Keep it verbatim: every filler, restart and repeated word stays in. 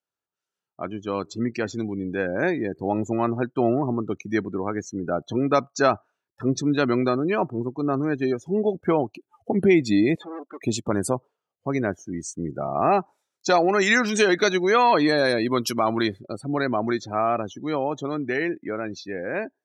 아주 저 재밌게 하시는 분인데 예, 더왕성한 활동 한번 더 기대해 보도록 하겠습니다. 정답자, 당첨자 명단은요 방송 끝난 후에 저희 선곡표 홈페이지 선곡표 게시판에서 확인할 수 있습니다. 자, 오늘 일요일 순서 여기까지고요. 예, 이번 주 마무리, 삼 월의 마무리 잘 하시고요. 저는 내일 열한 시에